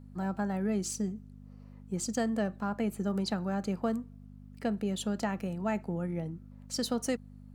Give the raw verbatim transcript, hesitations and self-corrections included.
然后要搬来瑞士，也是真的八辈子都没想过要结婚，更别说嫁给外国人。是说最